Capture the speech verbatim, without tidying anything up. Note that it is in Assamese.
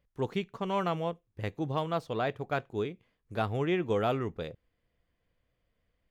প্ৰশিক্ষণৰ নামত ভেকোঁভাওনা চলাই থকাতকৈ গাহৰিৰ গঁৰালৰূপে